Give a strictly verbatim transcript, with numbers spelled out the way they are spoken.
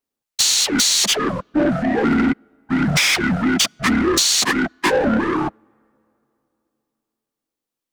System online exhibit D S P color.